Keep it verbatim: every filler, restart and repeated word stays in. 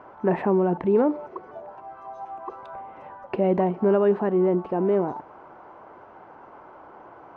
lasciamola prima. Ok, dai, non la voglio fare identica a me, ma